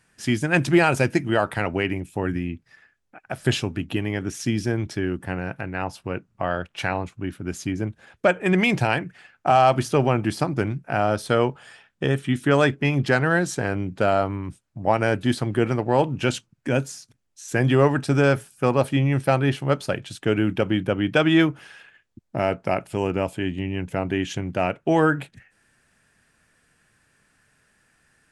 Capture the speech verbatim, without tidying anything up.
season. And to be honest, I think we are kind of waiting for the official beginning of the season to kind of announce what our challenge will be for this season. But in the meantime, uh, we still want to do something. Uh, so if you feel like being generous and um, want to do some good in the world, just let's send you over to the Philadelphia Union Foundation website. Just go to w w w dot philadelphia union foundation dot org